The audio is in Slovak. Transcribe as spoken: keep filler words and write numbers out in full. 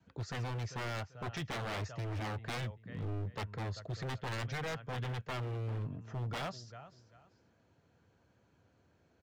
ku sezóny sa počítalo aj s tým, že OK, tak skúsime to nadžerať, pôjdeme tam full gas.